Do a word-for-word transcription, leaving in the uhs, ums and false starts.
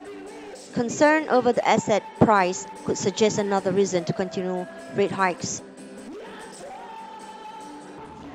Concern over the asset price could suggest another reason to continue rate hikes.